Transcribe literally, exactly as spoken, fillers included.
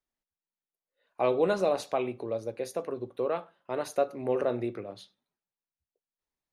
Algunes de les pel·lícules d'aquesta productora han estat molt rendibles.